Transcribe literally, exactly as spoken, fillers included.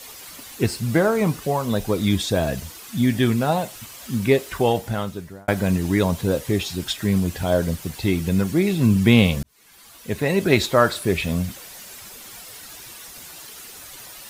it's very important, like what you said. You do not get twelve pounds of drag on your reel until that fish is extremely tired and fatigued. And the reason being, if anybody starts fishing,